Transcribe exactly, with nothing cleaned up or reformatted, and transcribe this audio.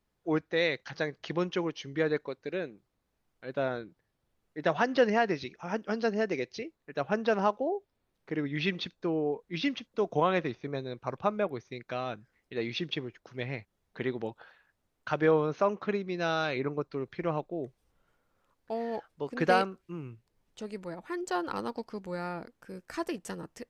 올 때 가장 기본적으로 준비해야 될 것들은 일단 일단 환전해야 되지. 환, 환전해야 되겠지? 일단 환전하고 그리고 유심칩도 유심칩도 공항에서 있으면은 바로 판매하고 있으니까 일단 유심칩을 구매해. 그리고 뭐 가벼운 선크림이나 이런 것도 필요하고 어, 뭐 근데 그다음 음 저기 뭐야, 환전 안 하고 그 뭐야, 그 카드 있잖아. 트,